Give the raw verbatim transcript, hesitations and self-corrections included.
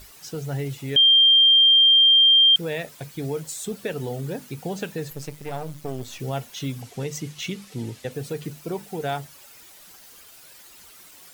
na região. Isso é a keyword super longa e com certeza se você criar um post, um artigo com esse título, e a pessoa que procurar